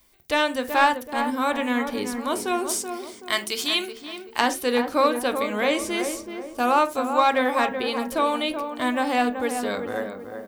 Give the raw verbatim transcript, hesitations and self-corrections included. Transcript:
down the fat and hardened his muscles, and to him, as to the coats of races, the love of water had been a tonic and a health preserver.